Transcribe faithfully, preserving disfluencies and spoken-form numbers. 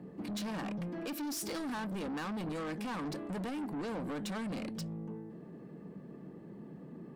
Check. If you still have the amount in your account, the bank will return it.